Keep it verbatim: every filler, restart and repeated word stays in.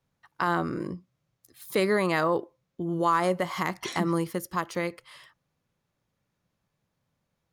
um, figuring out why the heck Emily Fitzpatrick